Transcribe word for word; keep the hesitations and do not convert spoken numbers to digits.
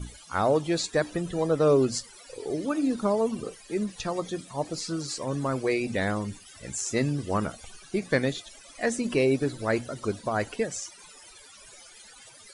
I'll just step into one of those, what do you call them, intelligent offices on my way down, and send one up," he finished, as he gave his wife a goodbye kiss.